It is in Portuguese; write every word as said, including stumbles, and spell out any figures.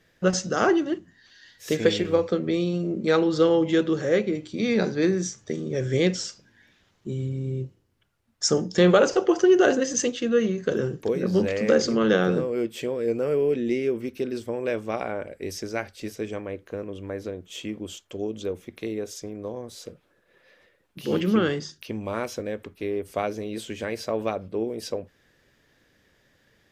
da cidade, né? Tem Sim. festival também em alusão ao dia do reggae aqui, às vezes tem eventos e são, tem várias oportunidades nesse sentido aí, cara. É Pois bom que tu desse é, uma olhada. não, eu tinha, eu não, eu olhei, eu vi que eles vão levar esses artistas jamaicanos mais antigos todos. Eu fiquei assim, nossa, Bom que, que, demais. que massa, né? Porque fazem isso já em Salvador, em São